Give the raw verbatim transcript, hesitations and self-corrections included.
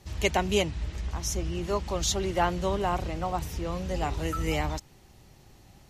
que también ha seguido consolidando la renovación de la red de abastecimiento.